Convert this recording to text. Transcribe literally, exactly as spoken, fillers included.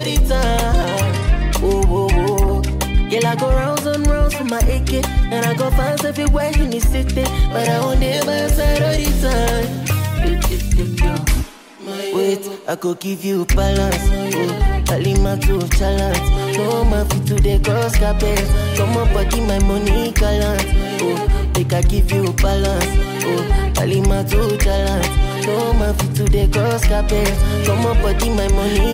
Oh, oh, oh. Girl, I go rounds and rounds for my A K, and I go fast everywhere in the city, but I won't never side all the time. Wait, I could give you balance. Oh, Kalima to challenge. No matter to the cross carpet. Come up, I give my money gallant. Oh, make I give you balance. Oh, Kalima to challenge. No matter to the cross carpet. Come up, I give my money.